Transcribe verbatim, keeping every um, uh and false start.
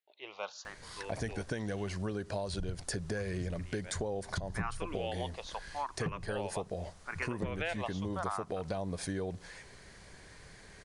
I think the thing that was really positive today in a Big twelve conference football game, taking care of the football, proving that you can move the football down the field.